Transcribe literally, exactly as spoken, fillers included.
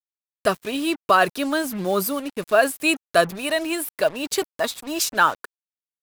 تفریحی پارکہ منٛز موزون حفاظتی تدبیرن ہنٛز کمی چھےٚ تشویشناک۔